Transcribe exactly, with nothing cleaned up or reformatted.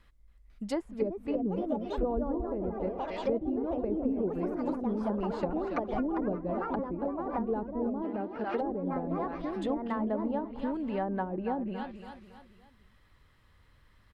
ਜਿਸ ਵਿਅਕਤੀ ਨੂੰ ਪ੍ਰੋਲੋਫੇਰੇਟਿਵ ਰੈਟੀਨੋਪੈਥੀ ਹੋਵੇ ਉਸ ਨੂੰ ਹਮੇਸ਼ਾ ਖੂਨ ਵਗਣ ਅਤੇ ਗਲਾਕੋਮਾ ਦਾ ਖਤਰਾ ਰਹਿੰਦਾ ਹੈ, ਜੋ ਕਿ ਨਵੀਆਂ ਖੂਨ ਦੀਆਂ ਨਾੜੀਆਂ ਦੀ